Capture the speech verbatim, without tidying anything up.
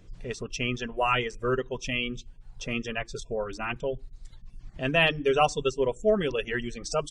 Okay, so change in Y is vertical change, change in X is horizontal. And then there's also this little formula here using subscript.